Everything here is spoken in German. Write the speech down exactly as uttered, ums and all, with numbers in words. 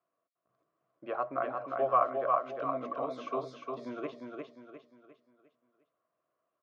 Wir hatten eine hervorragende Abstimmung im Ausschuss, die den richtigen, richtigen, richtigen, richtigen